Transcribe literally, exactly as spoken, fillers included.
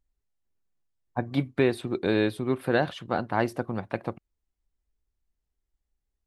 هتجيب صدو- آه، صدور فراخ. شوف بقى انت عايز تاكل، محتاج تاكل